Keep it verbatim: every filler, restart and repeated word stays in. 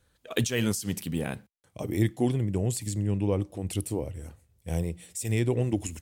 Jalen Smith gibi yani. Abi Eric Gordon'un bir de on sekiz milyon dolarlık kontratı var ya. Yani seneye de on dokuz buçuk